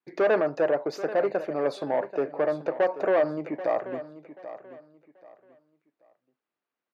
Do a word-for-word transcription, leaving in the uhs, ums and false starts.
Vittore manterrà questa carica fino alla sua morte, quarantaquattro anni più tardi.